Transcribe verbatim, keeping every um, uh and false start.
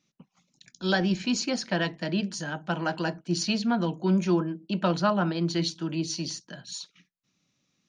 L'edifici es caracteritza per l'eclecticisme del conjunt i pels elements historicistes.